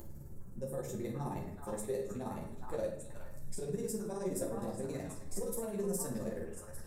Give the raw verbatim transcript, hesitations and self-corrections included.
The first would be a nine. First bit for nine. Good. So these are the values that we're dumping in. So let's run it in the simulator.